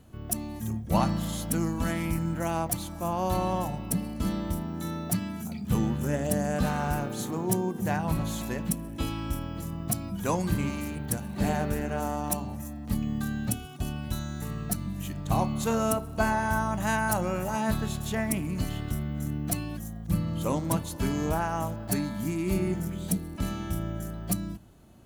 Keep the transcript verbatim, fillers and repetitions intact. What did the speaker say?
to watch the raindrops fall. I know that I've slowed down a step, don't need to have it all. She talks about how life has changed so much throughout the years.